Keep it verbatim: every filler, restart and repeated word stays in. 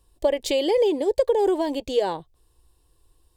பரீட்சையில நீ நூத்துக்கு நூறு வாங்கிட்டியா?